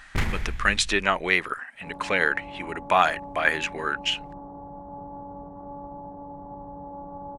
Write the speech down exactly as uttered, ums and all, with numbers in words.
But the prince did not waver and declared he would abide by his words.